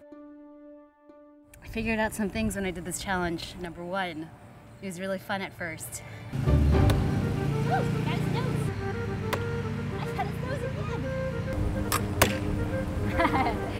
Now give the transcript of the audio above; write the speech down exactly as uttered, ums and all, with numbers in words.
I figured out some things when I did this challenge. Number one, it was really fun at first. Oh, got his nose! I got his nose again!